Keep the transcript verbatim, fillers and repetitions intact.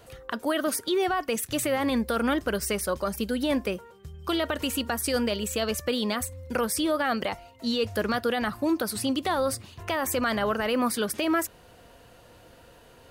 acuerdos y debates que se dan en torno al proceso constituyente, con la participación de Alicia Vesperinas, Rocío Gambra y Héctor Maturana junto a sus invitados. Cada semana abordaremos los temas